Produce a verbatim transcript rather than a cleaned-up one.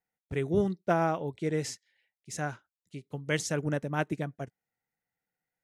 pregunta o quieres quizás que converse alguna temática en particular.